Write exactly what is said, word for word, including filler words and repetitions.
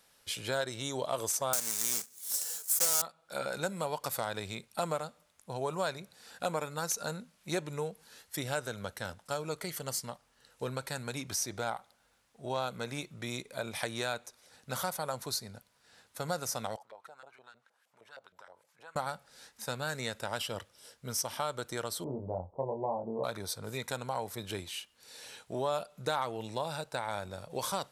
أشجاره وأغصانه. فلما وقف عليه أمر، وهو الوالي، أمر الناس أن يبنوا في هذا المكان. قالوا له كيف نصنع والمكان مليء بالسباع ومليء بالحيات، نخاف على أنفسنا. فماذا صنع عقبة؟ وكان رجلا مجاب الدعوة، جمع ثمانية عشر من صحابة رسول الله صلى الله عليه وآله وسلم الذين كانوا معه في الجيش، ودعوا الله تعالى وخاط